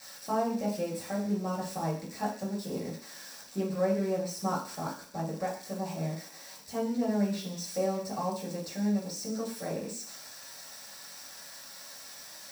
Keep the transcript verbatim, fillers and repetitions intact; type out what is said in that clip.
Five decades hardly modified the cut of a gaiter, the embroidery of a smock frock by the breadth of a hair. Ten generations failed to alter the turn of a single phrase.